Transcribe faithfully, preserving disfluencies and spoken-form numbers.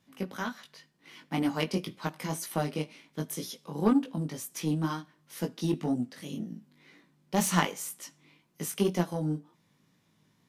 gebracht. Meine heutige Podcast-Folge wird sich rund um das Thema Vergebung drehen. Das heißt, es geht darum,